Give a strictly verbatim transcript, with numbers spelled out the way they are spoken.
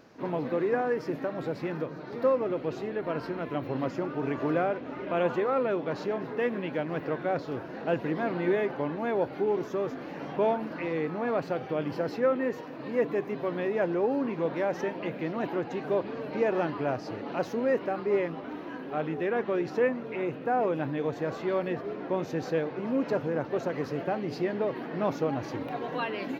Como autoridades estamos haciendo todo lo posible para hacer una transformación curricular, para llevar la educación técnica, en nuestro caso, al primer nivel, con nuevos cursos, con eh, nuevas actualizaciones, y este tipo de medidas lo único que hacen es que nuestros chicos pierdan clase. A su vez también, al integrar Codicen, he estado en las negociaciones con CESEU y muchas de las cosas que se están diciendo no son así. ¿Cómo cuáles?